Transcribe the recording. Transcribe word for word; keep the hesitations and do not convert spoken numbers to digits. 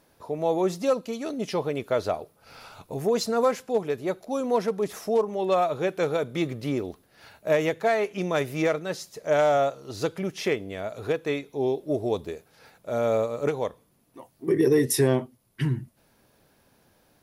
умоваў здзелкі ён нічога не казаў. Вось на ваш погляд, якой можа быць формула гэтага big deal? Якая імавернасць заключэння гэтай угоды? Рыгор. Вы ведаеце,